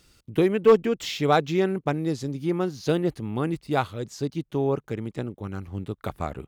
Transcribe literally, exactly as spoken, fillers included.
دوٚیمہِ دۄہ دِیُت شیواجیَن پنِنہِ زِنٛدگی منٛز زٲنِتھ مٲنِتھ یا حٲدِثٲتی طور کٔرمٕتیٚن گۄناہن ہُنٛد کفارٕ۔